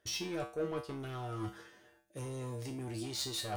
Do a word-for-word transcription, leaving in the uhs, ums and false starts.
ή ακόμα και να ε, δημιουργήσεις